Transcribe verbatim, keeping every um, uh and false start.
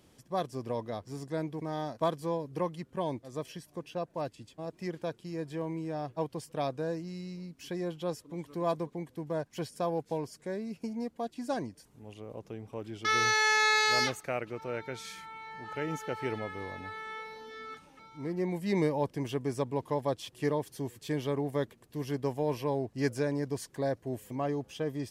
Jest bardzo droga ze względu na bardzo drogi prąd. Za wszystko trzeba płacić. A tir taki jedzie, omija autostradę i przejeżdża z punktu A do punktu B przez całą Polskę i, i nie płaci za nic. Może o to im chodzi, żeby zamiast Cargo to jakaś ukraińska firma była. No. My nie mówimy o tym, żeby zablokować kierowców ciężarówek, którzy dowożą jedzenie do sklepów, mają przewieźć